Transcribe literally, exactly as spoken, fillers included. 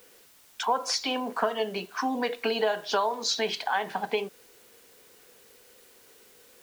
Trotzdem können die Crewmitglieder Jones nicht einfach den